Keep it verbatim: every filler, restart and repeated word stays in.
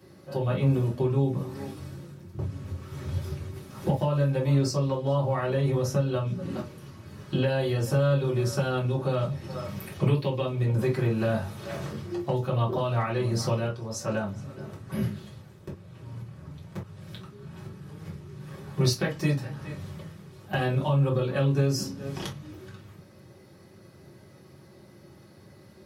تطمئن القلوب. وقال النبي صلى الله عليه وسلم لا يزال لسانك رطبا من ذكر الله أو كما قال عليه الصلاة والسلام. Respected and honorable elders,